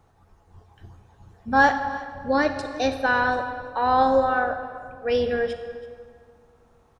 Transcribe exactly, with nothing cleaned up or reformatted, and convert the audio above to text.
But what if all our readers